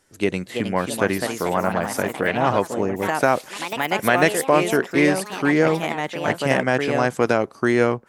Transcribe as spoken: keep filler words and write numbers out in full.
getting two getting more two studies, studies for one of my sites right now. Hopefully it works out. My next, my next sponsor is Creo. I can't imagine life without Creo.